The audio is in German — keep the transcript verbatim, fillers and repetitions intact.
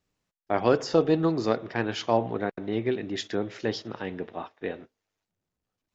Bei Holzverbindungen sollten keine Schrauben oder Nägel in die Stirnflächen eingebracht werden.